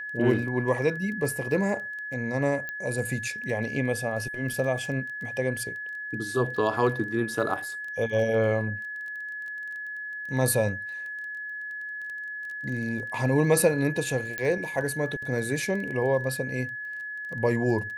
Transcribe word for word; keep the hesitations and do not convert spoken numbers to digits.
امم. وال- والوحدات دي بستخدمها ان انا از فيتشر. يعني ايه مثلا؟ على سبيل المثال عشان محتاجه مثال. بالظبط، اه حاول تديني مثال احسن. آم، مثلا ال- هنقول مثلا ان انت شغال حاجه اسمها توكنايزيشن، اللي هو مثلا ايه؟ باي وورد.